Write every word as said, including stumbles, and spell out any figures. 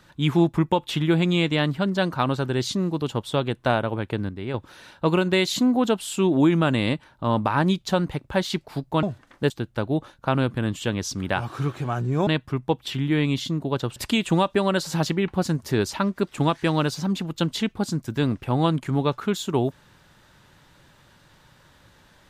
이후 불법 진료 행위에 대한 현장 간호사들의 신고도 접수하겠다라고 밝혔는데요. 어, 그런데 신고 접수 오 일 만에 어, 만 이천백팔십구 건 어. 됐다고 간호협회는 주장했습니다. 아, 그렇게 많이요? 네, 불법 진료행위 신고가 접수. 특히 종합병원에서 사십일 퍼센트, 상급 종합병원에서 삼십오 점 칠 퍼센트 등 병원 규모가 클수록